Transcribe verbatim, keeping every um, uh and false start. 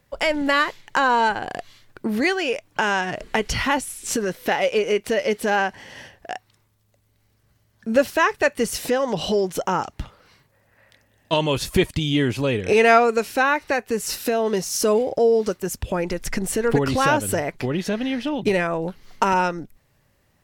And that uh, really uh, attests to the fact it, it's a it's a uh, the fact that this film holds up almost fifty years later. You know, the fact that this film is so old at this point, it's considered a classic. forty-seven years old. You know, um,